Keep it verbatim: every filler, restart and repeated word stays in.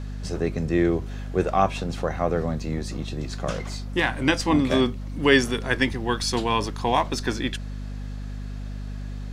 so they can do with options for how they're going to use each of these cards. Yeah, and that's one okay. of the ways that I think it works so well as a co-op is because each